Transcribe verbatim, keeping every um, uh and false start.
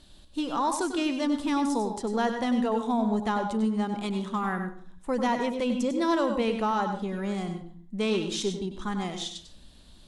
He also gave them counsel to let them go home without doing them any harm, for that if they did not obey God herein, they should be punished.